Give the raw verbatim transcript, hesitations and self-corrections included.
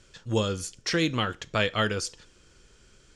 was trademarked by artist